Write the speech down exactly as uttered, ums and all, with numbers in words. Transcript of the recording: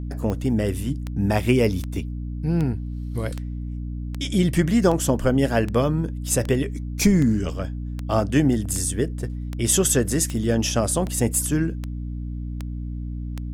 raconter ma vie, ma réalité. Mmh, ouais. Il publie donc son premier album qui s'appelle « Cure » en deux mille dix-huit. Et sur ce disque, il y a une chanson qui s'intitule